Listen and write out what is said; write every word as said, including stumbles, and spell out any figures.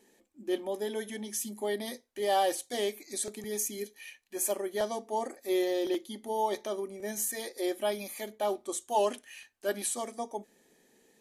del modelo Ioniq cinco N T A Spec. Eso quiere decir desarrollado por eh, el equipo estadounidense eh, Bryan Herta Autosport. Dani Sordo